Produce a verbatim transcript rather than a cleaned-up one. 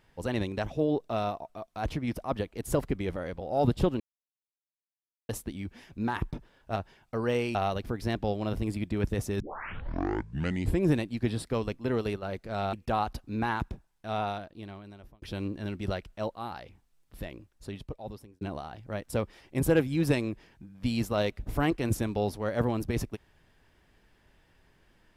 anything, that whole uh, attributes object itself could be a variable. All the children that you map uh, array, uh, like for example, one of the things you could do with this is many things in it. You could just go like literally like uh, dot map, uh, you know, and then a function, and then it'd be like li thing. So you just put all those things in li, right? So instead of using these like Franken symbols where everyone's basically